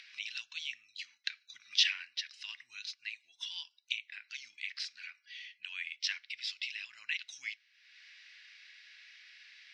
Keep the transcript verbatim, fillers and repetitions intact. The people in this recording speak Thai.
นี้เราก็ยังอยู่กับคุณชาญจาก ThoughtWorks ในหัวข้อ เอ ไอ ก็ ยู เอ็กซ์ นะครับโดยจากเอพิโซดที่แล้วเราได้คุย